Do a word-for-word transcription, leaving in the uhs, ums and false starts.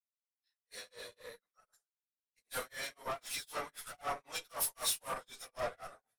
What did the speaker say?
Eu, eu acho que isso vai modificar muito as formas de trabalhar.